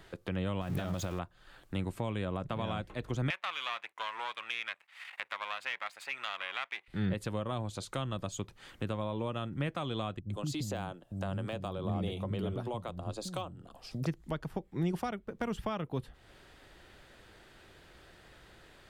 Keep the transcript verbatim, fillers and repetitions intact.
ne jollain tämmöisellä niin kuin foliolla. Tavallaan, että et kun se metallilaatikko on luotu niin, että et tavallaan se ei päästä signaaleja läpi, mm. että se voi rauhassa skannata sut, niin tavallaan luodaan metallilaatikon sisään tämmöinen metallilaatikko, niin, millä kyllä. me blokataan se skannaus. Sitten vaikka niin kuin far, perusfarkut,